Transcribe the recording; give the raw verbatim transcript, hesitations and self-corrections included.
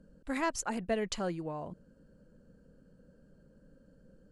Perhaps I had better tell you all.